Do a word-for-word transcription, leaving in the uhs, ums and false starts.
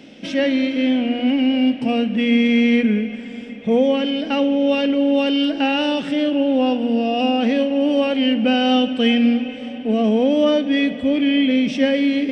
شيء قدير هو الأول والآخر والظاهر والباطن وهو بكل شيء